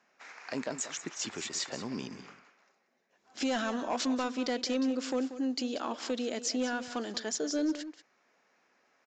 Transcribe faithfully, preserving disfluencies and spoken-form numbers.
Ein ganz spezifisches Phänomen. Wir haben offenbar wieder Themen gefunden, die auch für die Erzieher von Interesse sind.